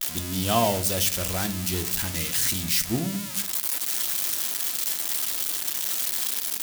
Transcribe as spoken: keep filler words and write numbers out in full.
بی نیازش به رنج تن خویش بود،